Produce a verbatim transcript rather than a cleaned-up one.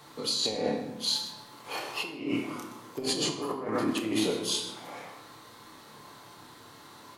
of sins. He, this is referring to Jesus,